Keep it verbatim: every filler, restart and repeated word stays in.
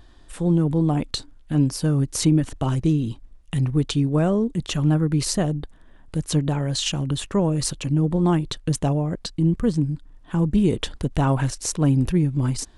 Full noble knight, and so it seemeth by thee, and wit ye well it shall never be said that Sir Darras shall destroy such a noble knight as thou art in prison, howbeit that thou hast slain three of my